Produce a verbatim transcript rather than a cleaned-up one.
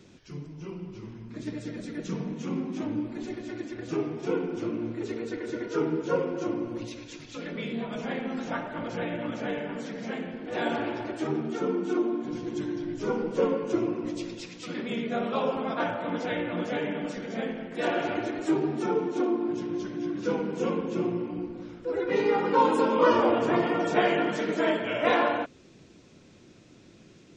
Look at me, I'm a